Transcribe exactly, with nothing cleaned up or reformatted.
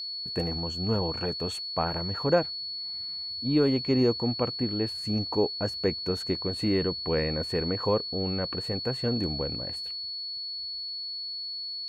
tenemos nuevos retos para mejorar. Y hoy he querido compartirles cinco aspectos que considero pueden hacer mejor una presentación de un buen maestro.